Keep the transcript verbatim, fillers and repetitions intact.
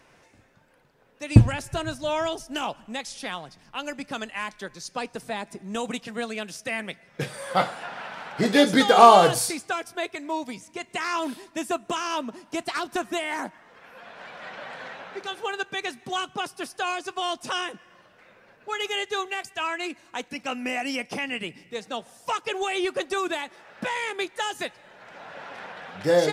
Did he rest on his laurels? No. Next challenge. I'm going to become an actor, despite the fact that nobody can really understand me. He did beat the odds. He starts making movies. Get down. There's a bomb. Get out of there. Becomes one of the biggest blockbuster stars of all time. What are you going to do next, Arnie? I think I'll marry a Kennedy. There's no fucking way you can do that. Bam, he does it. Dead.